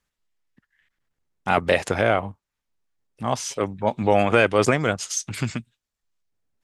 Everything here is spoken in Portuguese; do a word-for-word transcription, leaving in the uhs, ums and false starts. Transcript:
Aberto real. Nossa, bom, bom, é, boas lembranças.